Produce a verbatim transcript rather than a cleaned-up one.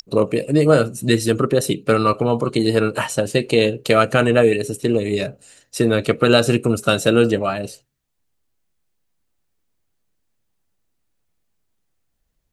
propia, di- bueno, decisión propia sí, pero no como porque ellos dijeron, ah, sabes qué, qué qué bacán era vivir ese estilo de vida, sino que pues la circunstancia los llevó a eso.